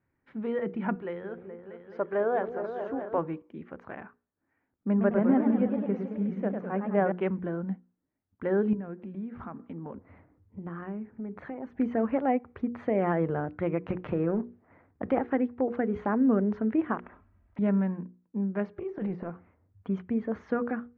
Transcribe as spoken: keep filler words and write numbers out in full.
ved at de har blade. Så blade er altså super vigtige for træer. Men hvordan er det, at de kan spise og trække vejret gennem bladene? Blade ligner jo ikke ligefrem en mund. Nej, men træer spiser jo heller ikke pizzaer eller drikker kakao. Og derfor har de ikke brug for de samme munde, som vi har. Jamen, hvad spiser de så? De spiser sukker.